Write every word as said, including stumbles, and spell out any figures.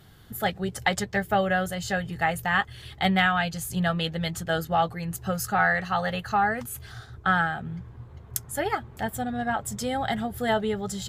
It's like we t I took their photos, I showed you guys that, and now I just, you know, made them into those Walgreens postcard holiday cards. Um, so yeah, that's what I'm about to do, and hopefully I'll be able to